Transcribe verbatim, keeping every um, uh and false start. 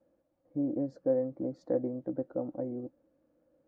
He is currently studying to become a youth